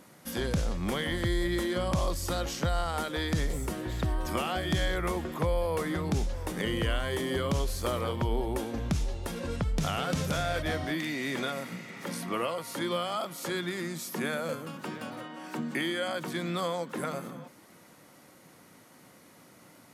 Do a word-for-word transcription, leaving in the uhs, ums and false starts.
Где мы ее сажали, твоей рукою я ее сорву. А та рябина сбросила все листья, и одиноко